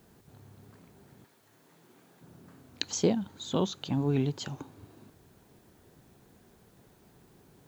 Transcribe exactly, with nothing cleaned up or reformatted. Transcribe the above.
все соски вылетел.